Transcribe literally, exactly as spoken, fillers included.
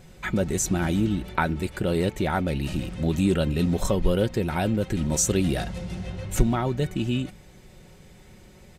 أحمد إسماعيل عن ذكريات عمله مديرا للمخابرات العامة المصرية ثم عودته